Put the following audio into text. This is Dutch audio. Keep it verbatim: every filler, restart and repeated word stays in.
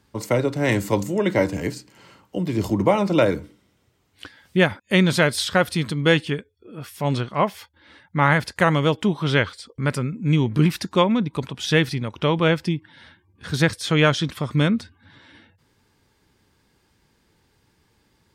Het feit dat hij een verantwoordelijkheid heeft om dit in goede banen te leiden. Ja, enerzijds schuift hij het een beetje van zich af. Maar hij heeft de Kamer wel toegezegd met een nieuwe brief te komen. Die komt op zeventien oktober, heeft hij gezegd zojuist in het fragment.